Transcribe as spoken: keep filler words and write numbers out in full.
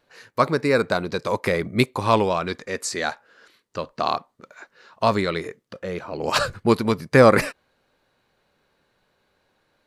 Vaikka me tiedetään nyt, että okei, Mikko haluaa nyt etsiä tota, avioliitto, ei halua, mutta mut teoria.